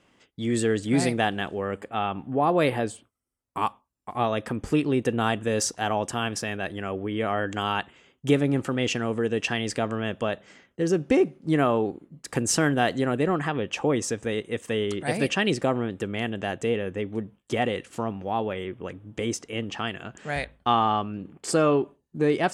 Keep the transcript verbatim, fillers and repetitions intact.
users using right. that network. Um, Huawei has uh, uh, like completely denied this at all times, saying that, you know, we are not giving information over to the Chinese government. But there's a big, you know, concern that, you know, they don't have a choice. If they if they right. if the Chinese government demanded that data, they would get it from Huawei, like based in China. Right. Um. So the F